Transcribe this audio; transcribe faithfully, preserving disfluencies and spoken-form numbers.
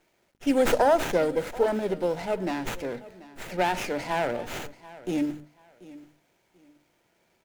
He was also the formidable headmaster Thrasher Harris in